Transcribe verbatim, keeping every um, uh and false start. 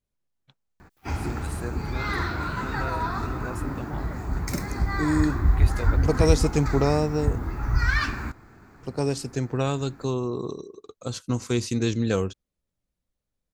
Sinceramente, não dá, não dá assim tão mal. Uh, Porque isto é por acaso esta temporada, por acaso esta temporada que acho que não foi assim das melhores.